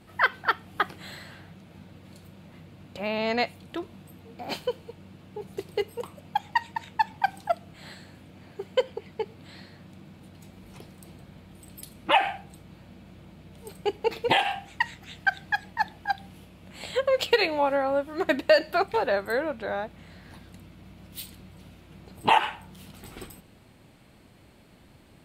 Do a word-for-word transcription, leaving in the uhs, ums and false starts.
Damn it. I'm getting water all over my bed, but whatever, it'll dry.